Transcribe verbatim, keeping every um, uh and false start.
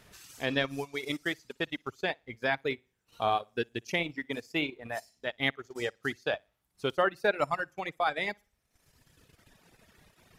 And then when we increase it to fifty percent, exactly uh, the, the change you're going to see in that, that amperes that we have preset. So it's already set at one hundred twenty-five amps.